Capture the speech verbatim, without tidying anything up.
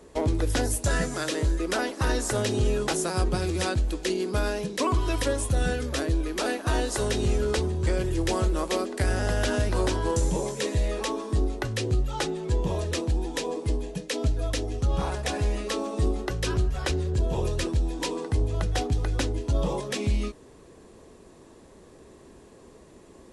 From the first time I landed my eyes on you, Asaba, you had to be mine. From the first time I landed my eyes on you, girl, you one of a kind. Oh, oh, oh, yeah.